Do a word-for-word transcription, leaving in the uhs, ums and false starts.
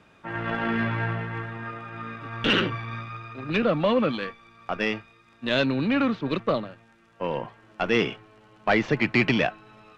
ഉണ്ണിയുടെ അമ്മാവനല്ലേ? അതെ, ഞാൻ ഉണ്ണിയുടെ ഒരു സുഹൃത്താണ്. ഓ അതെ, പൈസ കിട്ടിയിട്ടില്ല.